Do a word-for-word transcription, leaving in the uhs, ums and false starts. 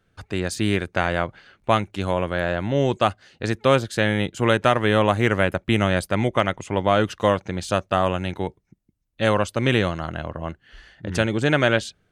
ja siirtää ja pankkiholveja ja muuta. Ja sitten toisekseen, niin sulla ei tarvitse olla hirveitä pinoja sitä mukana, kun sulla on vain yksi kortti, missä saattaa olla niin kuin eurosta miljoonaan euroon. Mm. Että se on niin kuin siinä mielessä